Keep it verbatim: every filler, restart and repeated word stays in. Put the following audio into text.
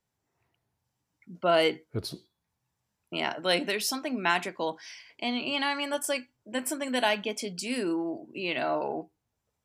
But it's yeah, like there's something magical, and you know, I mean, that's like that's something that I get to do, you know,